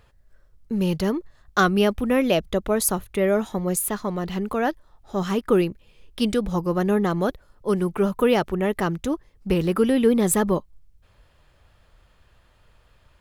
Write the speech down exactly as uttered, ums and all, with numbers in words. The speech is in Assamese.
মেডাম, আমি আপোনাৰ লেপটপৰ ছফ্টৱেৰৰ সমস্যা সমাধান কৰাত সহায় কৰিম কিন্তু ভগৱানৰ নামত অনুগ্ৰহ কৰি আপোনাৰ কামটো বেলেগলৈ লৈ নাযাব।